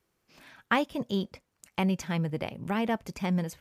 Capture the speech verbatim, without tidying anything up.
I can eat any time of the day, right up to ten minutes